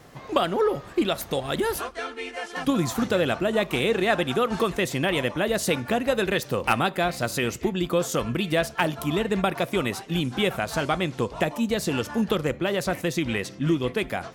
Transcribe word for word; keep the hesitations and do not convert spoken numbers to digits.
Manolo, ¿y las toallas? Tú disfruta de la playa que R A Benidorm, concesionaria de playas, se encarga del resto. Hamacas, aseos públicos, sombrillas, alquiler de embarcaciones, limpieza, salvamento, taquillas en los puntos de playas accesibles, ludoteca.